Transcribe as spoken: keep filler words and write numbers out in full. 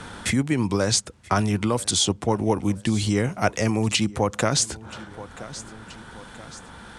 If you've been blessed and you'd love to support what we do here at M O G Podcast,